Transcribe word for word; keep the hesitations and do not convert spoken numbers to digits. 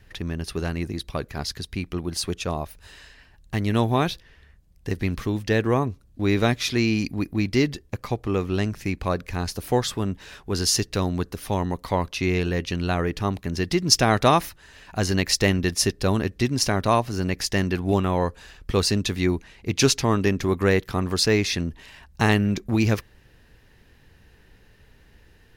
thirty minutes with any of these podcasts because people will switch off. And you know what? They've been proved dead wrong. We've actually, we, we did a couple of lengthy podcasts. The first one was a sit-down with the former Cork G A A legend Larry Tompkins. It didn't start off as an extended sit-down. It didn't start off as an extended one-hour plus interview. It just turned into a great conversation. And we have